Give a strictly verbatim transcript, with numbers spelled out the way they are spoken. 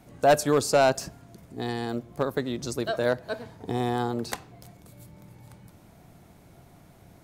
That's your set, and perfect. You just leave oh, it there. Okay. And